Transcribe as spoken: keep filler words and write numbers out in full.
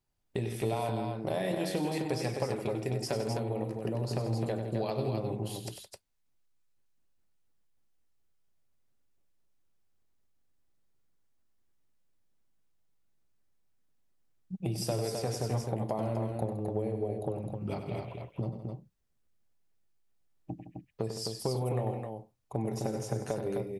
El flan. Ay, yo soy muy especial por el flan. Tiene que saber muy bueno porque luego sabe muy aguado y no me gusta. Y saber si hacerlo con pan, o con huevo, con, con bla, bla, bla. No, no. Pues fue bueno conversar acerca de